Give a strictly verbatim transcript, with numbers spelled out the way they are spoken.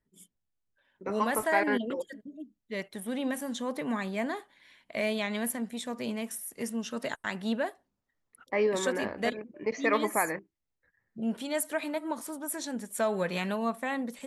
بفكر ومثلا فعلا لو انت أروح. هتروحي تزوري مثلا شواطئ معينة، آه، يعني مثلا في شاطئ هناك اسمه شاطئ عجيبة. ايوه، ما الشاطئ انا ده ده اللي نفسي في اروحه ناس فعلا. في ناس تروح هناك مخصوص بس عشان تتصور، يعني هو فعلا